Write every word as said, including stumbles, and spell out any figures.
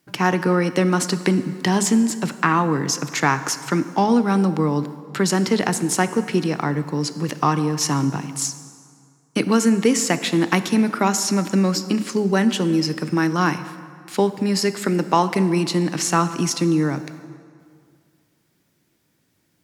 category, there must have been dozens of hours of tracks from all around the world presented as encyclopedia articles with audio sound bites. It was in this section I came across some of the most influential music of my life, folk music from the Balkan region of southeastern Europe.